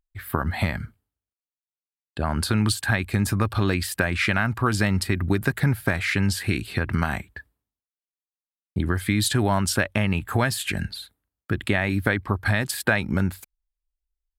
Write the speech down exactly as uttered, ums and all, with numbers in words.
from him. Danton was taken to the police station and presented with the confessions he had made. He refused to answer any questions, but gave a prepared statement.